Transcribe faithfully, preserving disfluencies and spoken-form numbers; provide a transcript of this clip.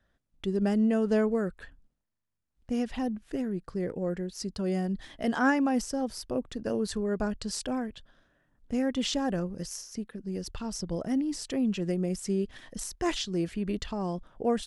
Do the men know their work? They have had very clear orders, citoyenne, and I myself spoke to those who were about to start. They are to shadow, as secretly as possible, any stranger they may see, especially if he be tall, or